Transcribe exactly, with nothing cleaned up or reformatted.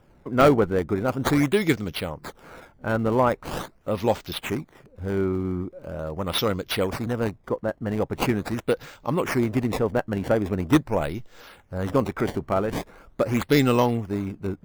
know whether they're good enough until you do give them a chance. And the likes of Loftus-Cheek, who, uh, when I saw him at Chelsea, never got that many opportunities, but I'm not sure he did himself that many favours when he did play. Uh, he's gone to Crystal Palace, but he's been along the, the,